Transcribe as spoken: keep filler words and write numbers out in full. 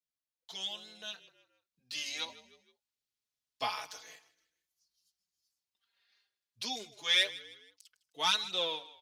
con Dio Padre. Dunque, quando